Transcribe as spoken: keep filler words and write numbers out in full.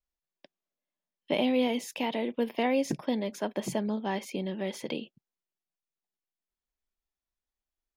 The area is scattered with various clinics of the Semmelweis University.